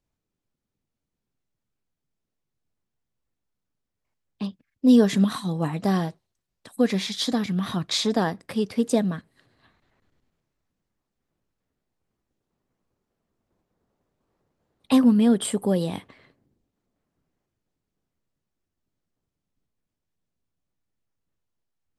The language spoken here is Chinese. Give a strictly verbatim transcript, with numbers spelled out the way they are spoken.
哎，那有什么好玩的，或者是吃到什么好吃的，可以推荐吗？哎，我没有去过耶。